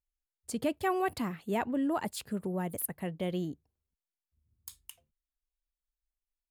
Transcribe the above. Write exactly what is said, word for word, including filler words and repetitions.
Cikakken wata ya ɓullo a cikin ruwa da tsakar dare.